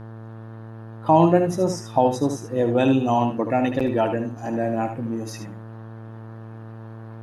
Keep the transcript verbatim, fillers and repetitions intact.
Coutances houses a well-known botanical garden and an art museum.